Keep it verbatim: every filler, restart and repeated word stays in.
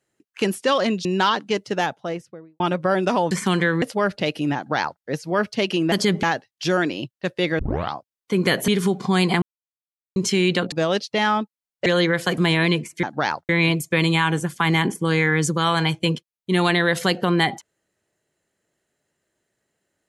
can still en- not get to that place where we want to burn the whole cylinder. It's worth taking that route. It's worth taking that, a, that journey to figure it out. I think that's a beautiful point. And to Doctor Village Down, really reflect my own experience, experience burning out as a finance lawyer as well. And I think, you know, when I reflect on that